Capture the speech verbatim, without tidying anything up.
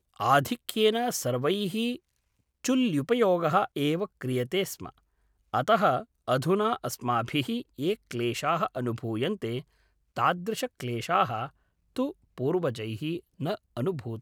आधिक्येन सर्वैः चुल्ल्युपयोगः एव क्रियते स्म अतः अधुना अस्माभिः ये क्लेशाः अनुभूयन्ते तादृशक्लेशाः तु पूर्वजैः न अनुभूताः